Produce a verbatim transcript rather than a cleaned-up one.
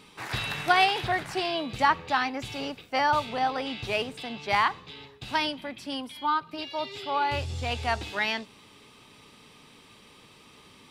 Playing for Team Duck Dynasty, Phil, Willie, Jason, Jeff. Playing for Team Swamp People, Troy, Jacob, Brand.